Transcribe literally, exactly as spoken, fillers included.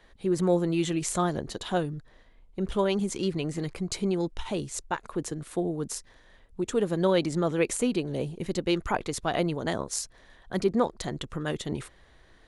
He was more than usually silent at home, employing his evenings in a continual pace backwards and forwards, which would have annoyed his mother exceedingly if it had been practised by anyone else, and did not tend to promote any.